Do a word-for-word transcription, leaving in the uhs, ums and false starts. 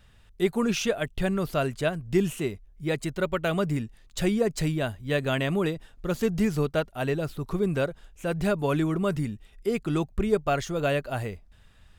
एकोणीसशे अठ्ठ्याण्णऊ सालच्या दिल से या चित्रपटामधील छैया छैया या गाण्यामुळे प्रसिद्धीझोतात आलेला सुखविंदर सध्या बॉलिवूडमधील एक लोकप्रिय पार्श्वगायक आहे.